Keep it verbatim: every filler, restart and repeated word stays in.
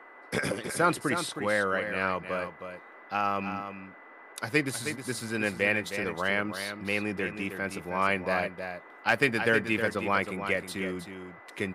it sounds pretty it sounds square, pretty square right now, right now but, but um, um, I think this I is think this, this is an this advantage, is an advantage to the Rams, to the Rams mainly their mainly defensive, their defensive line. That, that I think that their think defensive, that their defensive line can get to can